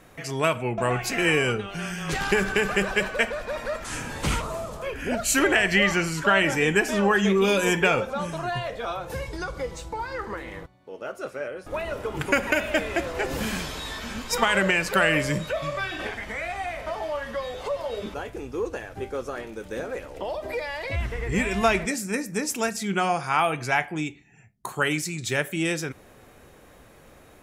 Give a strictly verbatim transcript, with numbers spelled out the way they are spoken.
Next level, bro. Chill. Shooting at Jesus is crazy, and this is where you will end up. Look at Spider-Man. Well, that's a first. Welcome to Spider-Man's crazy. I can do that because I am the devil. Okay. He, like this, this, this lets you know how exactly crazy Jeffy is, and